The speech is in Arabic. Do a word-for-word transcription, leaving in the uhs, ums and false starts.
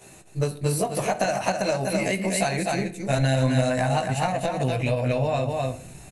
بز- بالظبط. حتى حتى لو في اي كورس على اليوتيوب، انا ما- يعني مش هعرف اخده غير لو لو هو